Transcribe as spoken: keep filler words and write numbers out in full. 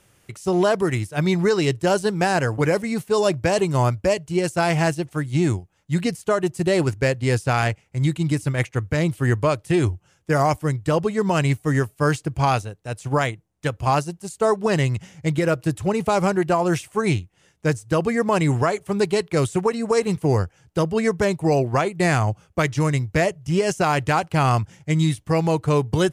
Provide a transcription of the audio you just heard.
Celebrities. I mean, really, it doesn't matter. Whatever you feel like betting on, BetDSI has it for you. You get started today with BetDSI, and you can get some extra bang for your buck, too. They're offering double your money for your first deposit. That's right. Deposit to start winning and get up to twenty-five hundred dollars free. That's double your money right from the get-go. So what are you waiting for? Double your bankroll right now by joining Bet D S I dot com and use promo code